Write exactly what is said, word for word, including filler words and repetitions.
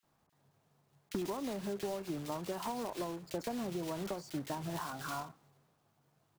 如果未去過元朗嘅康樂路，就真係要搵個時間去行下